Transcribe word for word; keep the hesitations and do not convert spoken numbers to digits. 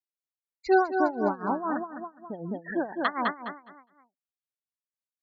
这个娃娃很可爱。